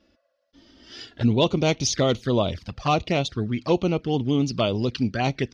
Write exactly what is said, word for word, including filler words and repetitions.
And welcome back to Scarred for Life, the podcast where we open up old wounds by looking back at